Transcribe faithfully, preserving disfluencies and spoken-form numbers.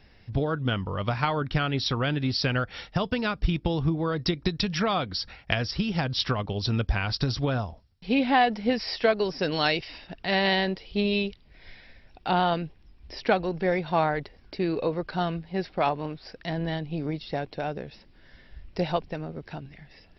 board member of a Howard County Serenity Center, helping out people who were addicted to drugs, as he had struggles in the past as well. He had his struggles in life, and he um, struggled very hard to overcome his problems, and then he reached out to others to help them overcome theirs.